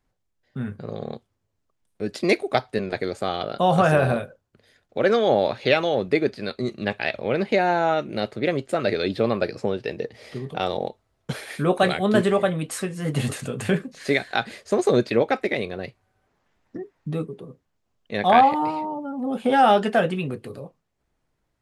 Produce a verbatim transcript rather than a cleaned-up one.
うん。あの、うち猫飼ってんだけどさ、あ、はいその、はいはい。俺の部屋の出口の、んなんか、俺の部屋、な、扉みっつあんだけど、異常なんだけど、その時点で。どういうこと？あの、廊下に、まあ、き、同じ廊下にみっつついてるってこと？どういう違う、あ、そもそもうち廊下って概念がない。どういうこと？なんか、へあー、なるほど。部屋開けたらリビングってこと？